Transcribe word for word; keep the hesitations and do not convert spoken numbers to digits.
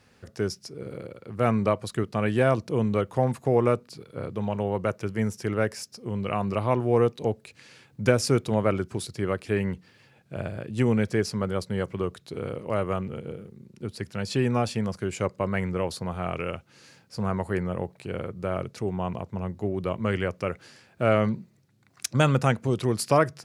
faktiskt eh, vända på skutan rejält under konfkålet. Eh, de har lovat bättre vinsttillväxt under andra halvåret och dessutom var väldigt positiva kring eh, Unity som är deras nya produkt eh, och även eh, utsikterna i Kina. Kina ska ju köpa mängder av sådana här, eh, såna här maskiner och eh, där tror man att man har goda möjligheter. Eh, men med tanke på hur otroligt starkt